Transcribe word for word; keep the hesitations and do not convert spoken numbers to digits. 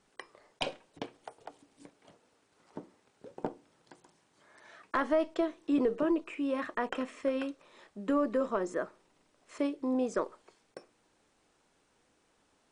avec une bonne cuillère à café d'eau de rose fait maison.